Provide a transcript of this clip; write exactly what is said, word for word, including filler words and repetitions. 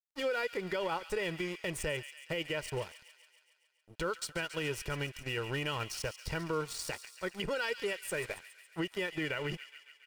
You and I can go out today and be and say, hey, guess what? Dierks Bentley is coming to the arena on September second. Like, you and I can't say that. We can't do that. We